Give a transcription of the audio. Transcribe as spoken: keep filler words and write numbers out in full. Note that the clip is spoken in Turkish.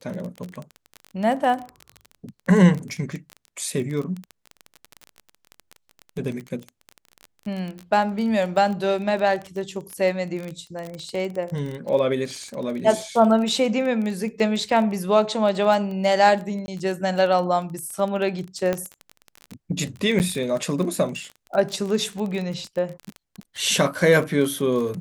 tane var toplam. Neden? Çünkü seviyorum. Ne demek ne? Hmm, ben bilmiyorum. Ben dövme belki de çok sevmediğim için hani şey de. Hmm, olabilir, Ya olabilir. sana bir şey diyeyim mi? Müzik demişken biz bu akşam acaba neler dinleyeceğiz, neler Allah'ım. Biz Samur'a gideceğiz. Ciddi misin? Açıldı mı Samur? Açılış bugün işte. Şaka yapıyorsun.